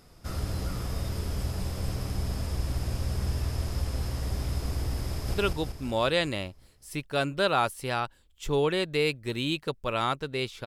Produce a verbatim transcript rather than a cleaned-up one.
चंद्रगुप्त मौर्य ने सिकंदर आसेआ छोड़े दे ग्रीक प्रांत दे